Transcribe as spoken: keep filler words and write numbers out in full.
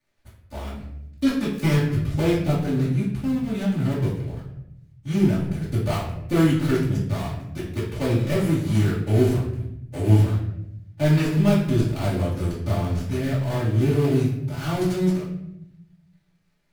Just a chance to play something that you probably haven't heard before. You know, there's about thirty Christmas songs that get played every year over and over. And as much as I love those songs, there are literally thousands